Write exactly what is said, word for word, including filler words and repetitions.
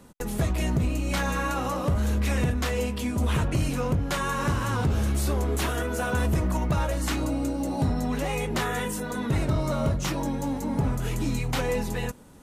Faking me out, can't make you happier now. Sometimes all I think about is you. Late nights in the middle of June, he always been